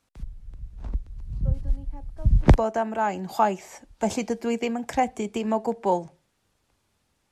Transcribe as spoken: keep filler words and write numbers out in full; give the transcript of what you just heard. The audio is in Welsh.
Doeddwn i heb gael gwybod am rain chwaith, felly dydw i ddim yn credu dim o gwbl.